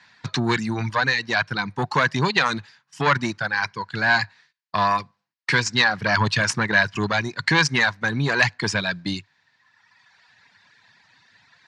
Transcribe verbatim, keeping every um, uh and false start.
van egyáltalán pokol? Ti hogyan fordítanátok le a köznyelvre, hogyha ezt meg lehet próbálni? A köznyelvben mi a legközelebbi